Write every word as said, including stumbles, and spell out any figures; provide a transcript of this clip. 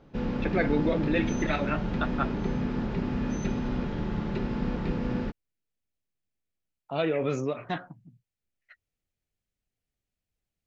شكلك جوجوع بالليل كتير قوي ها. ايوه بالظبط.